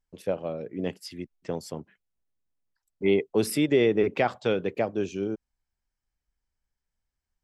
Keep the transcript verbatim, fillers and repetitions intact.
de faire euh, une activité ensemble. Et aussi des, des cartes, des cartes de jeu